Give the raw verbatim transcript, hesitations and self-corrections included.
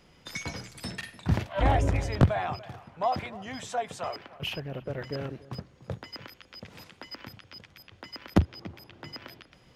Gas is inbound. Marking new safe zone. Wish I got a better gun.